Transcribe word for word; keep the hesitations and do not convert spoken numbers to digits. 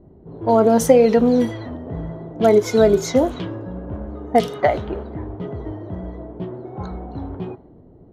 ഓരോ സൈഡും വലിച്ച് വലിച്ച് സെറ്റാക്കി.